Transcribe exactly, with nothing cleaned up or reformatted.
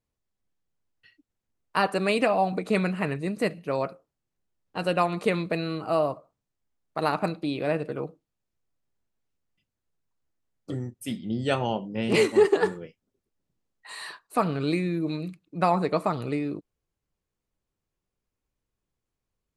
อาจจะไม่ดองไปเค็มเป็นไห่น้ำจิ้มเจ็ดรสอาจจะดองเค็มเป็นเอ่อปลาร้าพันปีก็ได้จะไปรู้ กิมจินี่ยอมแน่บอกเลย ฝังลืมดองเสร็จก็ฝังลืม